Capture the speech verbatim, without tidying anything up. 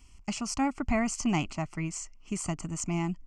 "I shall start for Paris tonight, Jeffries," he said to this man.